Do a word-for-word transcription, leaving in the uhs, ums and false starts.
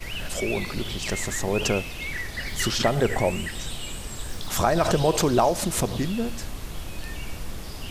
froh und glücklich, dass das heute zustande kommt. Frei nach dem Motto Laufen verbindet.